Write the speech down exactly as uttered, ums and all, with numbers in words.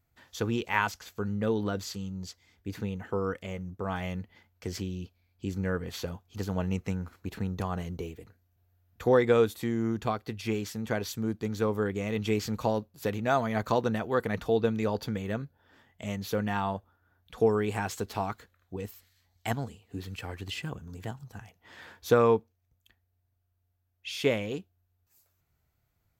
So he asks for no love scenes between her and Brian because he, he's nervous. So he doesn't want anything between Donna and David. Tori goes to talk to Jason, try to smooth things over again. And Jason called, said, he no, I called the network and I told them the ultimatum. And so now Tori has to talk with Emily, who's in charge of the show, Emily Valentine. So Shay